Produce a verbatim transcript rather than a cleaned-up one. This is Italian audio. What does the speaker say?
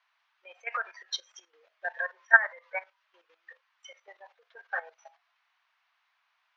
Nei secoli successivi la tradizione del Thanksgiving si è estesa a tutto il paese.